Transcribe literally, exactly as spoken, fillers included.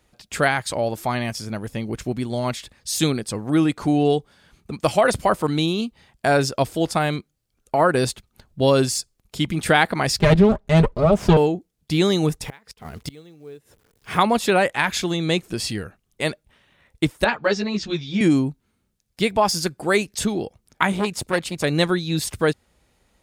tracks all the finances and everything, which will be launched soon. It's a really cool... The hardest part for me as a full-time artist was keeping track of my schedule and also dealing with tax time, dealing with how much did I actually make this year. And if that resonates with you, GigBoss is a great tool. I hate spreadsheets. I never use spreadsheets.